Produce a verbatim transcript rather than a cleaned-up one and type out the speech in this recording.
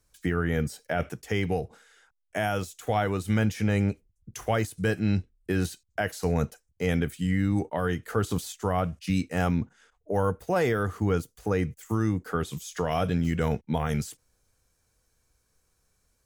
experience at the table. As Twy was mentioning, Twice Bitten is excellent. And if you are a Curse of Strahd G M or a player who has played through Curse of Strahd and you don't mind